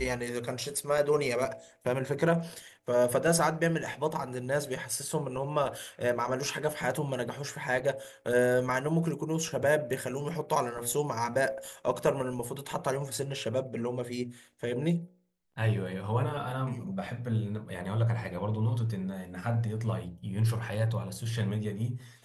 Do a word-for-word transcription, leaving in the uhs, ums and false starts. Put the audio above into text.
يعني اذا كانش اسمها دنيا بقى، فاهم الفكره؟ ف- فده ساعات بيعمل احباط عند الناس، بيحسسهم ان هم آه، ما عملوش حاجه في حياتهم، ما نجحوش في حاجه. آه، مع انهم ممكن يكونوا شباب، بيخلوهم يحطوا على نفسهم اعباء اكتر من المفروض يتحط عليهم في سن الشباب اللي هم فيه. فاهمني؟ ايوه ايوه، هو انا انا مم. بحب ال... يعني اقول لك على حاجه برضو، نقطه ان ان حد يطلع ي- ينشر حياته على السوشيال ميديا دي.